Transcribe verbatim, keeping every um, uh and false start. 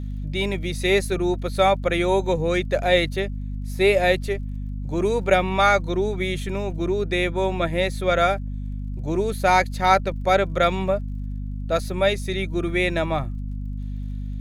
दिन विशेष रूपसँ प्रयोग होइत अछि से अछि, गुरु ब्रह्मा गुरु विष्णु गुरुदेवो महेश्वरः गुरु साक्षात् परब्रह्म तस्मै श्री गुरवे नमः।